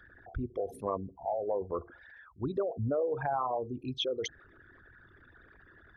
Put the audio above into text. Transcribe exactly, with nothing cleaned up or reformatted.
people from all over. We don't know how the, each other